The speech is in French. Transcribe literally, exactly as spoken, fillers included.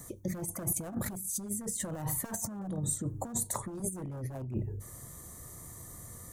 reste assez imprécise sur la façon dont se construisent les règles.